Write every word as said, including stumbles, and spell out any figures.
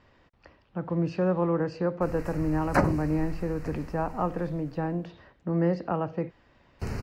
La Comissió de Valoració pot determinar la conveniència d'utilitzar altres mitjans només a l'efecte